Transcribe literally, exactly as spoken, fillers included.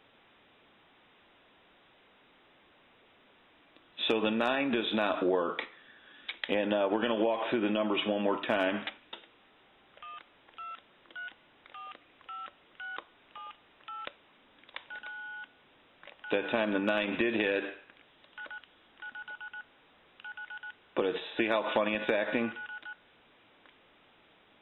So the nine does not work. And uh, we're going to walk through the numbers one more time. That time the nine did hit. But it's, see how funny it's acting?